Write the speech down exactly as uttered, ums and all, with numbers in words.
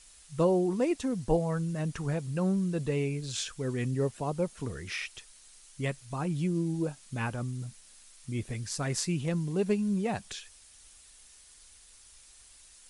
though later born and to have known the days wherein your father flourished, yet by you, madam, methinks I see him living yet.